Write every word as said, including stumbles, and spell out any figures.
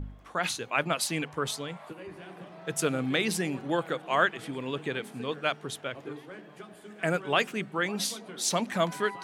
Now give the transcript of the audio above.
impressive. I've not seen it personally. It's an amazing work of art if you want to look at it from that perspective. And it likely brings some comfort